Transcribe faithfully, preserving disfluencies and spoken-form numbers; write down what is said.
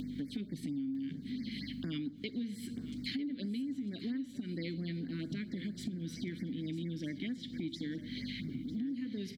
for focusing on that. Um, it was kind of amazing that last Sunday when uh, Doctor Huxman was here from E M U as our guest preacher, we had those